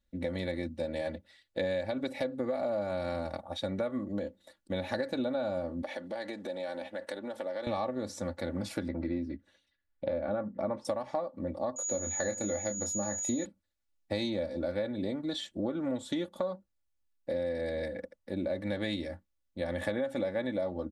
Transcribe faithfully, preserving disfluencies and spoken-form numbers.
جميلة جدا يعني. آه، هل بتحب بقى، عشان ده م- من الحاجات اللي أنا بحبها جدا يعني. إحنا اتكلمنا في الأغاني العربي بس ما اتكلمناش في الإنجليزي. آه، أنا أنا بصراحة من أكتر الحاجات اللي بحب أسمعها كتير هي الأغاني الإنجليش والموسيقى آه، الأجنبية. يعني خلينا في الأغاني الأول.